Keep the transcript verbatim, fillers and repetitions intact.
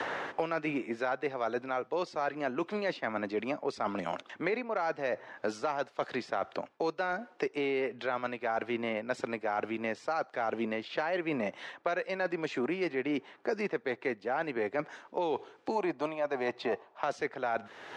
ਉਹਨਾਂ ਦੀ ਇਜਾਜ਼ਤ ਦੇ ਹਵਾਲੇ ਦੇ ਨਾਲ ਬਹੁਤ ਸਾਰੀਆਂ ਲੁਕਵੀਆਂ ਸ਼ੈਵਾਂ ਨੇ ਜਿਹੜੀਆਂ ਉਹ ਸਾਹਮਣੇ ਆਉਣ। ਮੇਰੀ ਮੁਰਾਦ ਹੈ ਜ਼ਾਹਿਦ ਫਖਰੀ ਸਾਹਿਬ ਤੋਂ। ਉੱਦਾਂ ਤੇ ਇਹ ਡਰਾਮਾ ਨਿਗਾਰ ਵੀ ਨੇ, ਨਸਰ ਨਿਗਾਰ ਵੀ ਨੇ, ਸਾਹਤਕਾਰ ਵੀ ਨੇ, ਸ਼ਾਇਰ ਵੀ ਨੇ, ਪਰ ਇਹਨਾਂ ਦੀ ਮਸ਼ਹੂਰੀ ਹੈ ਜਿਹੜੀ ਕਦੀ ਤੇ ਪੇਕੇ ਜਾ ਨਹੀਂ ਬੇਗਮ, ਉਹ ਪੂਰੀ ਦੁਨੀਆ ਦੇ ਵਿੱਚ ਹਾਸੇ ਖਿਲਾਰ